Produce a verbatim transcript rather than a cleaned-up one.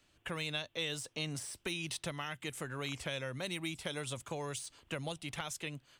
Karina, is in speed to market for the retailer. Many retailers, of course, they're multitasking.